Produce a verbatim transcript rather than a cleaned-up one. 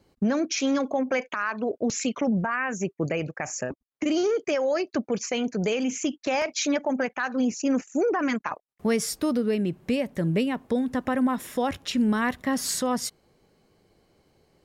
não tinham completado o ciclo básico da educação. trinta e oito por cento deles sequer tinha completado o ensino fundamental. O estudo do M P também aponta para uma forte marca sócio